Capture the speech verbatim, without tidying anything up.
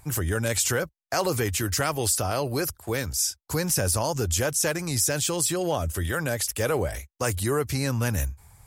For your next trip, elevate your travel style with Quince. Quince has all the jet-setting essentials you'll want for your next getaway, like European linen,